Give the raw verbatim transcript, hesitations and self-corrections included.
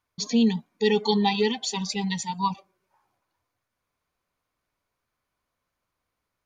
fino, pero con mayor absorción de sabor.